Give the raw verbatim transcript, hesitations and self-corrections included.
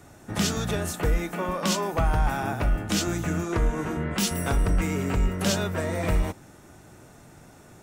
You just fake for a while, do you? I'm being the best.